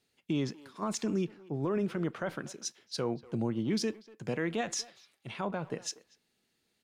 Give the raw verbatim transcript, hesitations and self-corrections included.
is constantly learning from your preferences. So the more you use it, the better it gets. And how about this?